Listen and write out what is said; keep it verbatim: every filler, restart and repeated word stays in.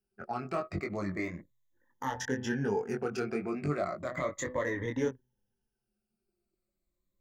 অন্তর থেকে বলবেন। আজকের জন্য এ পর্যন্তই বন্ধুরা, দেখা হচ্ছে পরের ভিডিও।